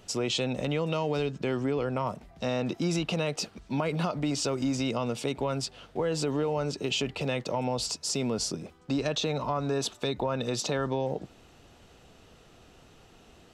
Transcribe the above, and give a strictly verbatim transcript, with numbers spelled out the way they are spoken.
installation, and you'll know whether they're real or not. And Easy Connect might not be so easy on the fake ones, whereas the real ones, it should connect almost seamlessly. The etching on this fake one is terrible.